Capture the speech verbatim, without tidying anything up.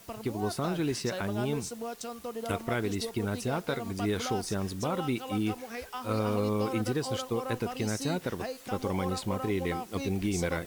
В Лос-Анджелесе они отправились в кинотеатр, где шел сеанс Барби, и э, интересно, что этот кинотеатр, в котором они смотрели Оппенгеймера